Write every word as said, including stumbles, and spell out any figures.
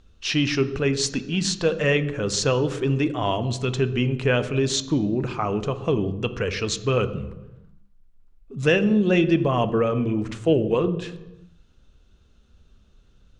She should place the Easter egg herself in the arms that had been carefully schooled how to hold the precious burden. Then Lady Barbara moved forward